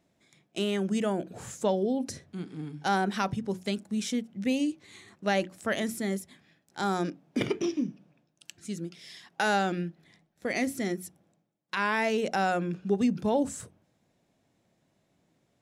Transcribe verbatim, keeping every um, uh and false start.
and we don't fold um, how people think we should be. Like, for instance, um, excuse me. Um, for instance, I, um, well, we both